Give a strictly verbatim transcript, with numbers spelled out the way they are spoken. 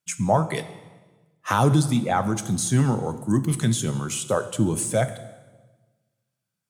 market. How does the average consumer or group of consumers start to affect